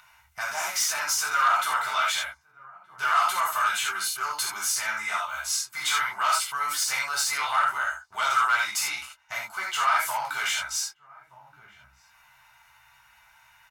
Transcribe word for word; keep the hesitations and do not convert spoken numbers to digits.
and that extends to their outdoor collection. Their outdoor furniture is built to withstand the elements, featuring rust-proof stainless steel hardware, weather-ready teak, and quick-dry foam cushions.